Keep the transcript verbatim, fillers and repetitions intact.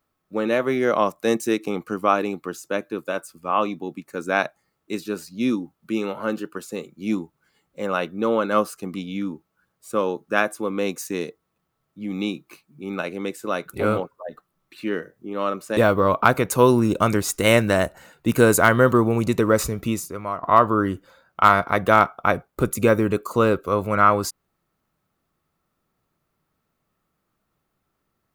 whenever you're authentic and providing perspective, that's valuable because that is just you being one hundred percent you. And like no one else can be you. So that's what makes it unique. I mean, like it makes it like yep. almost like pure. You know what I'm saying? Yeah, bro. I could totally understand that because I remember when we did the Rest in Peace in my Arbery, I, I got I put together the clip of when I was